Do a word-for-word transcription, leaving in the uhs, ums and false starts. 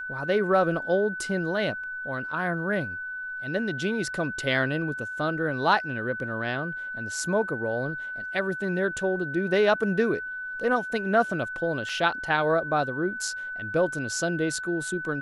while they rub an old tin lamp or an iron ring. And then the genies come tearing in with the thunder and lightning a-ripping around and the smoke a-rolling, and everything they're told to do, they up and do it. They don't think nothing of pulling a shot tower up by the roots and belting a Sunday school superintendent